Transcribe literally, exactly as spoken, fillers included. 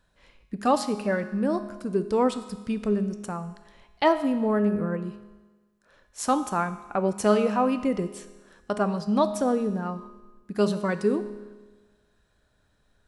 because he carried milk to the doors of the people in the town, every morning early. Sometime I will tell you how he did it, but I must not tell you now, because if I do,